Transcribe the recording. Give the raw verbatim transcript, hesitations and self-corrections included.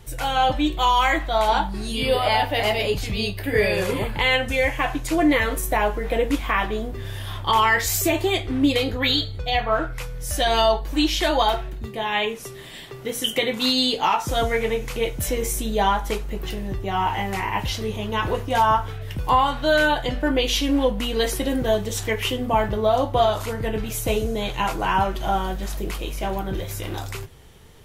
Uh, we are the U F F H V crew, and we are happy to announce that we're going to be having our second meet and greet ever. So please show up, you guys. This is going to be awesome. We're going to get to see y'all, take pictures with y'all, and actually hang out with y'all. All the information will be listed in the description bar below, but we're going to be saying it out loud uh, just in case y'all want to listen up.